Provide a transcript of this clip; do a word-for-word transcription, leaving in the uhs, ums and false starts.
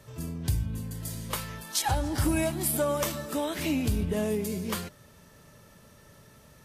Chẳng khuyến rồi có khi đầy